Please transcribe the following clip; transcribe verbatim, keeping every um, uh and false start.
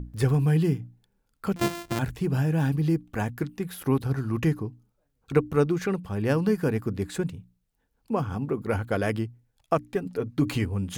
जब मैले कति स्वार्थी भएर हामीले प्राकृतिक स्रोतहरू लुटेको र प्रदूषण फैल्याउँदै गरेको देख्छु नि, म हाम्रो ग्रहका लागि अत्यन्त दुःखी हुन्छु।